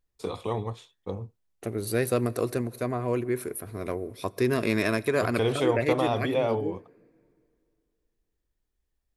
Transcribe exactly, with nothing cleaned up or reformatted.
بس اخلاقهم وحشه، فاهم؟ طب ازاي؟ طب ما انت قلت المجتمع هو اللي بيفرق، فاحنا لو حطينا يعني انا ما كده انا بتكلمش بحاول اهيج مجتمع معاك بيئه الموضوع. او